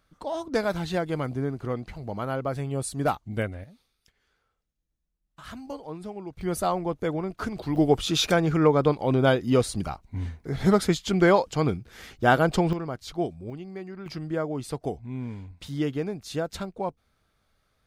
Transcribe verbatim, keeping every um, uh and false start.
꼭 내가 다시 하게 만드는 그런 평범한 알바생이었습니다. 네네. 한 번 언성을 높이며 싸운 것 빼고는 큰 굴곡 없이 시간이 흘러가던 어느 날이었습니다. 음. 새벽 세 시쯤 되어 저는 야간 청소를 마치고 모닝 메뉴를 준비하고 있었고 음. B에게는 지하 창고 앞